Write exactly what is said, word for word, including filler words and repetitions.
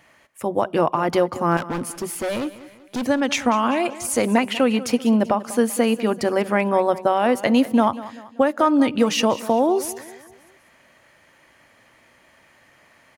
for what your ideal client wants to see. Give them a try. So make sure you're ticking the boxes, see if you're delivering all of those. And if not, work on the, your shortfalls.